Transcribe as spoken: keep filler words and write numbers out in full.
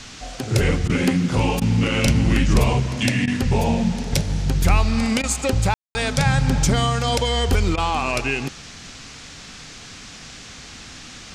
Airplane come and we drop the bomb. Come, Mister Taliban, turn over Bin Laden.